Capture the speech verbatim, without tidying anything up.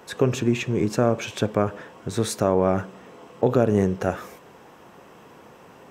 skończyliśmy i cała przyczepa została ogarnięta.